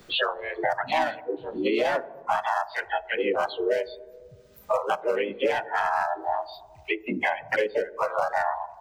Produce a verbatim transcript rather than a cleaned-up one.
sobre la mañana, incluso el día, van a ser transferidos a su vez por la provincia a las distintas empresas de acuerdo a la